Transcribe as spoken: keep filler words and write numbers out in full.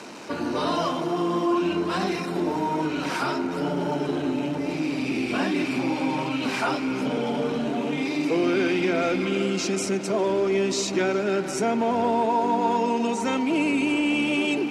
همیشه ستایشگرت زمان و زمین